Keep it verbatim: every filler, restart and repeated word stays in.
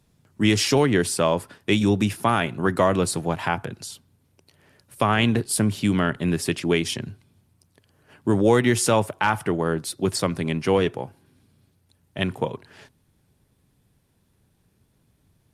Reassure yourself that you will be fine regardless of what happens. Find some humor in the situation. Reward yourself afterwards with something enjoyable. End quote.